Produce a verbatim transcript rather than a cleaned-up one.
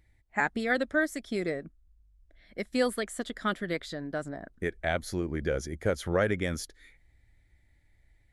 Happy are the persecuted. It feels like such a contradiction, doesn't it? It absolutely does. It cuts right against